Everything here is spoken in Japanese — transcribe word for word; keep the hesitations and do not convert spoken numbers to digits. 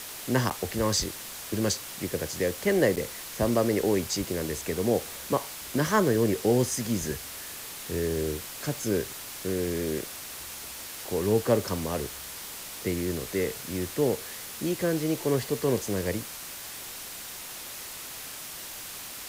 那覇、沖縄市、うるま市という形で県内でさんばんめに多い地域なんですけども、まあ、那覇のように多すぎず、かつこうローカル感もあるっていうので言うと、いい感じにこの人とのつながり